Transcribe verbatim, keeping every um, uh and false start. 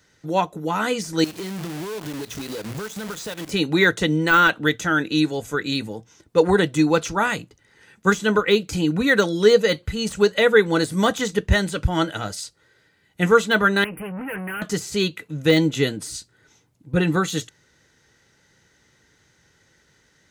walk wisely in the world in which we live. Verse number seventeen, we are to not return evil for evil, but we're to do what's right. Verse number eighteen, we are to live at peace with everyone as much as depends upon us. In verse number nineteen, we are not to seek vengeance, but in verses